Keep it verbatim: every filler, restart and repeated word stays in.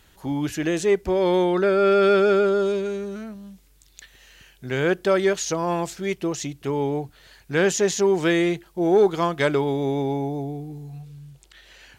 coup sur les épaules. Le tailleur s'enfuit aussitôt, le sait sauver au grand galop.